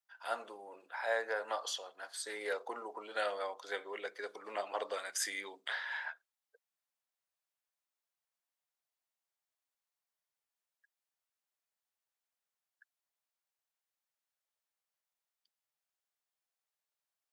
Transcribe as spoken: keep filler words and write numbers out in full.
عنده حاجة ناقصة نفسية، كله كلنا زي ما بيقول لك كده كلنا مرضى نفسيون.